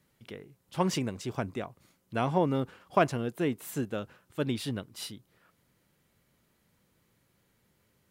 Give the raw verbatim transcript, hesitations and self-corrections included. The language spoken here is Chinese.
给窗型冷气换掉，然后呢换成了这一次的分离式冷气。